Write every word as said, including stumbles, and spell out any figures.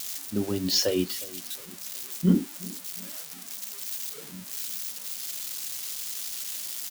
The wind said, hmm?